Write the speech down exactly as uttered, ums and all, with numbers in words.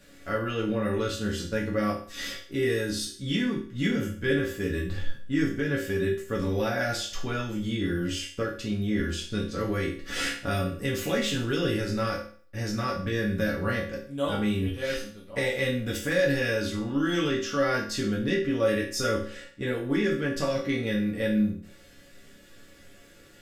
I really want our listeners to think about is you you have benefited you have benefited for the last twelve years, thirteen years since oh eight. Um, inflation really has not has not been that rampant. No, I mean, it hasn't at all. And the Fed has really tried to manipulate it. So, you know, we have been talking and and